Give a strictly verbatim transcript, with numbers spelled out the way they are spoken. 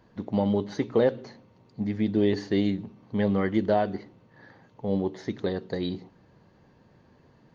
do que uma motocicleta. Indivíduo esse aí, menor de idade, com uma motocicleta aí